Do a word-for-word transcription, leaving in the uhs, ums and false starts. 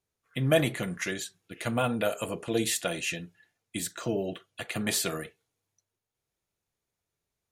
In many countries, the commander of a police station is called a commissary.